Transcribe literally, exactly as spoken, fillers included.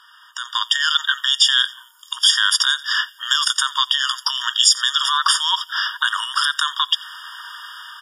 temperaturen een beetje opschuift. Hè. Milde temperaturen komen iets minder vaak voor en hogere temperaturen